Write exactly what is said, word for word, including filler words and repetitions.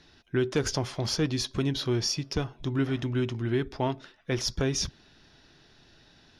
Le texte en français est disponible sur le site w w w point eldspace point com.